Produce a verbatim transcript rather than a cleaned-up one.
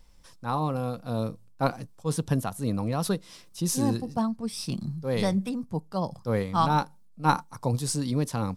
然后呢，呃，或是喷洒自己农药，所以其实因为不帮不行，对，人丁不够，对，那那阿公就是因为常常